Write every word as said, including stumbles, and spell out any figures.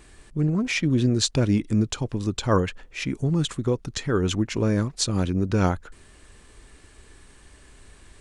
When once she was in the study in the top of the turret, she almost forgot the terrors which lay outside in the dark.